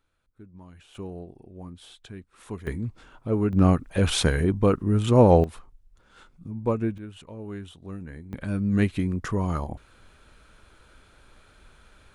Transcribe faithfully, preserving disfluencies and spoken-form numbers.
Could my soul once take footing, I would not essay, but resolve. But it is always learning and making trial.